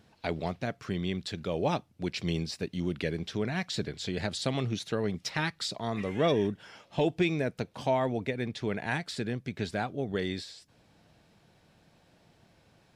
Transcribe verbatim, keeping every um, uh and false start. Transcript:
I want that premium to go up, which means that you would get into an accident. So you have someone who's throwing tax on the road, hoping that the car will get into an accident because that will raise